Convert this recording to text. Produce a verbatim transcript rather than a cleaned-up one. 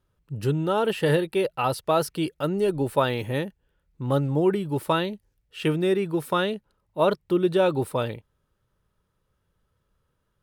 जुन्नर शहर के आसपास की अन्य गुफाएँ हैं मनमोडी गुफाएँ, शिवनेरी गुफाएँ और तुलजा गुफाएँ।